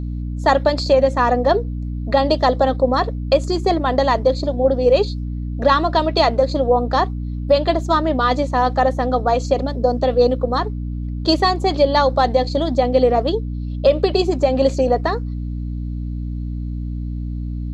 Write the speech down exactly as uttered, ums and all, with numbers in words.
సర్పంచ్ చేద సారంగం, గండి కల్పన Kumar, STCL మండల అధ్యక్షులు మూడు వీరేష్, గ్రామ కమిటీ అధ్యక్షులు ఓంకార్, వెంకటస్వామి మాజీ సహకార సంఘం vice chairman దొంతర Venukumar, Kisan cell జిల్లా ఉపాధ్యక్షులు జంగిలి రవి, ఎంపీటీసీ జంగిలి శ్రీలత,